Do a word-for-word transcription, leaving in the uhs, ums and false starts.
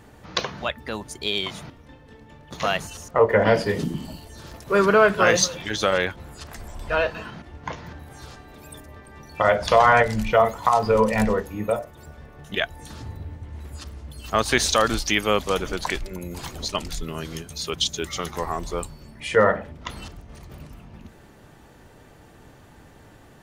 what goats is. Plus. Okay, I see. Wait, what do I play? Nice. Here's Zarya. Got it. Alright, so I'm Junk, Hanzo, and or D.Va. Yeah. I would say start as D.Va, but if it's getting something's annoying you, switch to Junk or Hanzo. Sure.